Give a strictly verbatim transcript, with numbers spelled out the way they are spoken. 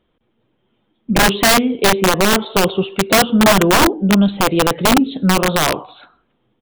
Russell és llavors el sospitós número u d'una sèrie de crims no resolts.